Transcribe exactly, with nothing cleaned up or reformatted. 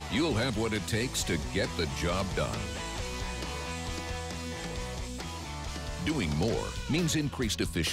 You'll have what it takes to get the job done. Doing more means increased efficiency.